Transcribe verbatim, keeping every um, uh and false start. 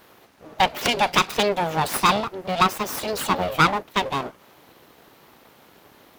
Épris de Catherine de Vaucelles, nous l'assassîmes sur le val auprès d'elle.